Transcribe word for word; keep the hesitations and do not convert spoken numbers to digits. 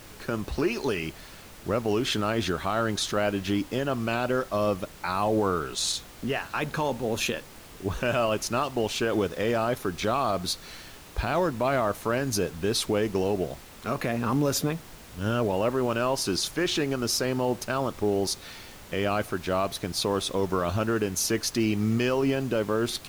completely revolutionize your hiring strategy in a matter of hours. Yeah, I'd call it bullshit. Well, it's not bullshit with A I for Jobs, powered by our friends at This Way Global. Okay, I'm listening. Uh, while everyone else is fishing in the same old talent pools, A I for Jobs can source over one hundred sixty million diverse